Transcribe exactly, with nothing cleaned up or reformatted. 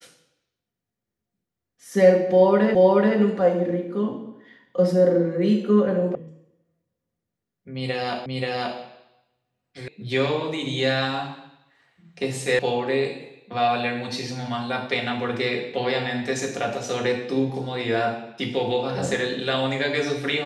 Ser pobre, pobre en un país rico o ser rico en un país. Mira, mira, yo diría que ser pobre va a valer muchísimo más la pena porque obviamente se trata sobre tu comodidad. Tipo, vos vas a ser Claro. la única que sufrís